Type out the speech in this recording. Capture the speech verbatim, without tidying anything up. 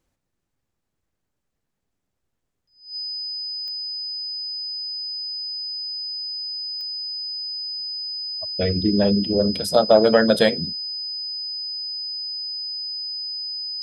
Nineteen ninety one के साथ आगे बढ़ना चाहेंगे।